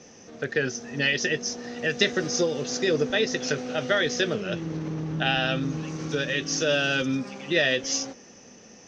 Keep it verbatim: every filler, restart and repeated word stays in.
because you know it's it's a different sort of skill. The basics are, are very similar, um, but it's um, yeah, it's